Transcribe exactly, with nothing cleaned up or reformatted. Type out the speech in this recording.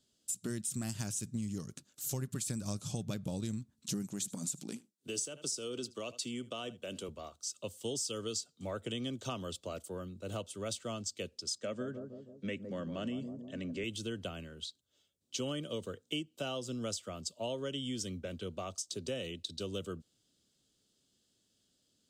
Spirits Manhasset, New York. forty percent alcohol by volume. Drink responsibly. This episode is brought to you by Bento Box, a full-service marketing and commerce platform that helps restaurants get discovered, make more money, and engage their diners. Join over eight thousand restaurants already using Bento Box today to deliver